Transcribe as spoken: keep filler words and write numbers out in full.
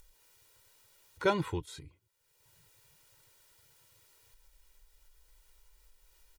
Конфуций.